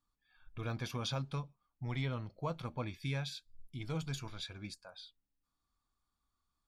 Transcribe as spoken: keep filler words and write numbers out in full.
Durante su asalto murieron cuatro policías y dos de sus reservistas.